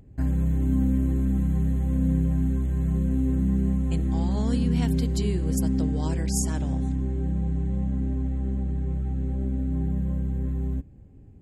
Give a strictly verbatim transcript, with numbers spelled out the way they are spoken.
And all you have to do is let the water settle.